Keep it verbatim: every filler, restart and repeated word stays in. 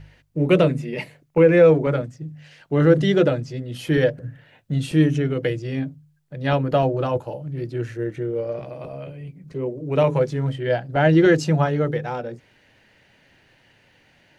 五个等级，我给列了五个等级。我说第一个等级，你去你去这个北京，你要么到五道口，这就是这个呃这个五道口金融学院，反正一个是清华，一个是北大的。